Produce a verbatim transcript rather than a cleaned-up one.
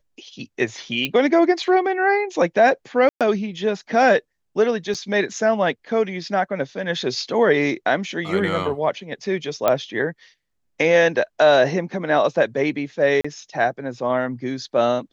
he is he going to go against Roman Reigns? Like that promo he just cut literally just made it sound like Cody's not going to finish his story. I'm sure you remember watching it too just last year. And uh, him coming out as that baby face, tapping his arm, goosebump.